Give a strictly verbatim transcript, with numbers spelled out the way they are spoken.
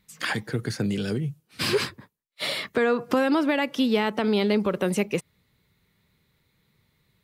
Ay, creo que esa ni la vi. Pero podemos ver aquí ya también la importancia que